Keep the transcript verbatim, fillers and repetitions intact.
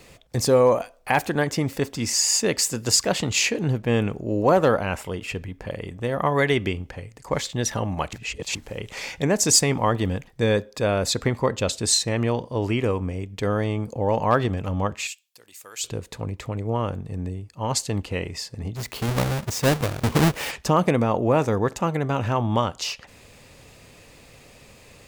And so after nineteen fifty-six, the discussion shouldn't have been whether athletes should be paid. They're already being paid. The question is how much should be paid. And that's the same argument that uh, Supreme Court Justice Samuel Alito made during oral argument on March thirty-first of twenty twenty-one in the Austin case. And he just came on that and said that. We're talking about whether, we're talking about how much.